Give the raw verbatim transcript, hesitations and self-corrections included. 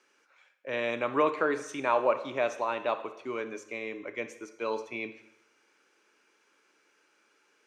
And I'm real curious to see now what he has lined up with Tua in this game against this Bills team.